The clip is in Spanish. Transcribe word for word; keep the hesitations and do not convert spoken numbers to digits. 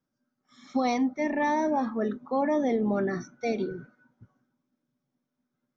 Fue enterrada bajo el coro del monasterio.